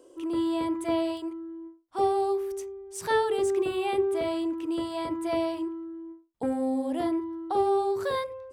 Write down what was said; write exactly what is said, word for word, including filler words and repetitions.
knie en teen. Hoofd, schouders, knie en teen, knie en teen. Oren, ogen,